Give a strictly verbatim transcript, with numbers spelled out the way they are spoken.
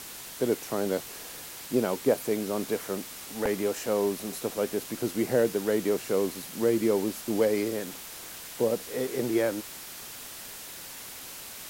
bit of trying to, you know, get things on different radio shows and stuff like this, because we heard the radio shows, radio was the way in. But in the end,